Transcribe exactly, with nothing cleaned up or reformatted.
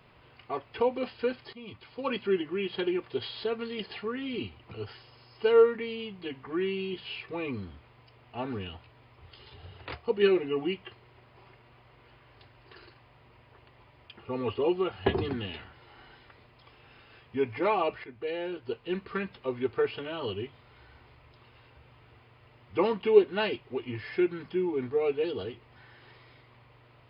October fifteenth, forty-three degrees heading up to seventy-three. A thirty degree swing. Unreal. Hope you're having a good week. It's almost over. Hang in there. Your job should bear the imprint of your personality. Don't do at night what you shouldn't do in broad daylight.